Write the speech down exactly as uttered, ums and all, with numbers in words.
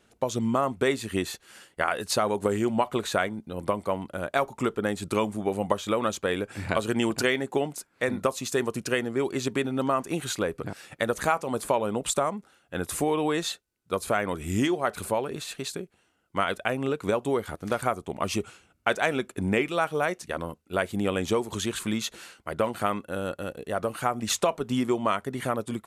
pas een maand bezig is. Ja, het zou ook wel heel makkelijk zijn. Want dan kan uh, elke club ineens het droomvoetbal van Barcelona spelen. Ja. Als er een nieuwe trainer komt. En dat systeem wat die trainer wil, is er binnen een maand ingeslepen. Ja. En dat gaat dan met vallen en opstaan. En het voordeel is dat Feyenoord heel hard gevallen is gisteren. Maar uiteindelijk wel doorgaat. En daar gaat het om. Als je uiteindelijk een nederlaag leidt, ja, dan leid je niet alleen zoveel gezichtsverlies. Maar dan gaan, uh, uh, ja, dan gaan die stappen die je wil maken, die gaan natuurlijk